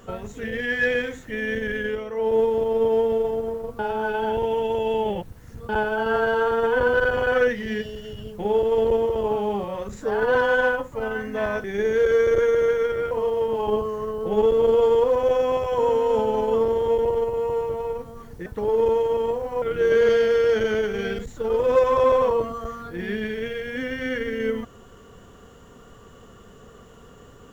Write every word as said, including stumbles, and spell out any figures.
Російський рок, ой, о, софанаде, о, і то лісом, і